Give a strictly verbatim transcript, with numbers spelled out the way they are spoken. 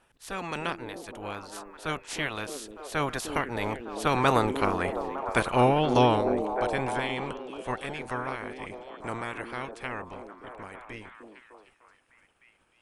So monotonous it was, so cheerless, so disheartening, so melancholy, that all longed, but in vain, for any variety, no matter how terrible it might be.